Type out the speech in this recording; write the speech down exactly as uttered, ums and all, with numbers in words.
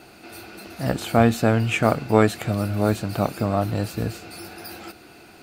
X five seven short voice command voice and talk command is this.